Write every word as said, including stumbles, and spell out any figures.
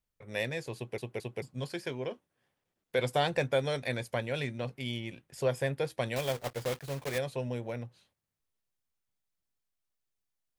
nenes o súper, súper, súper, no estoy seguro, pero estaban cantando en, en español y, no, y su acento español, a, a pesar de que son coreanos, son muy buenos.